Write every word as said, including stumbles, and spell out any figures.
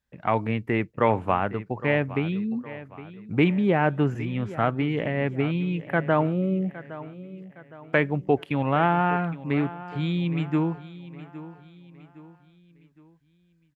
alguém ter provado, porque é bem, bem miadozinho, sabe? É bem cada um pega um pouquinho lá, meio tímido.